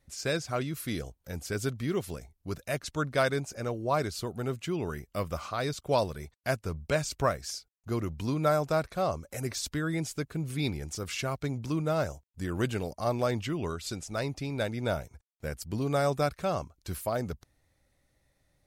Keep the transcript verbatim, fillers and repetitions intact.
says how you feel and says it beautifully with expert guidance and a wide assortment of jewelry of the highest quality at the best price. Go to Blue Nile dot com and experience the convenience of shopping Blue Nile, the original online jeweler since nineteen ninety-nine. That's Blue Nile dot com to find the